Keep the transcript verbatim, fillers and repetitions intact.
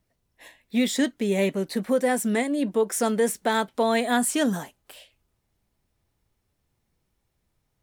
You should be able to put as many books on this bad boy as you like.